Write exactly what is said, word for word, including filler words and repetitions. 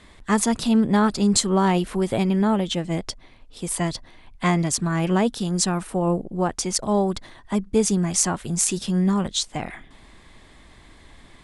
"As I came not into life with any knowledge of it," he said, "and as my likings are for what is old, I busy myself in seeking knowledge there."